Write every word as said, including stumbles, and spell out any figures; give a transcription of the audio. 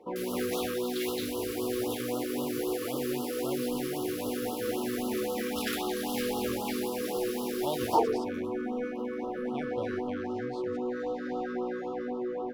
All this to say, I've done the boundaries.